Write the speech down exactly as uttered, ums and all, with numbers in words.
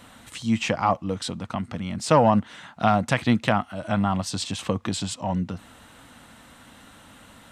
future outlooks of the company and so on. Uh, technical analysis just focuses on the